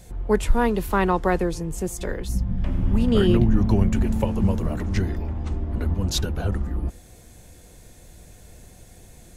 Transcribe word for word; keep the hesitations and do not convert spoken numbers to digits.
We're trying to find all brothers and sisters. We need... I know you're going to get Father Mother out of jail, and I'm one step ahead of you.